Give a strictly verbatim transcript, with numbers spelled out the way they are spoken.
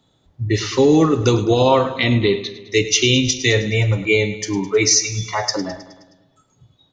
Before the war ended they changed their name again to Racing Catalan.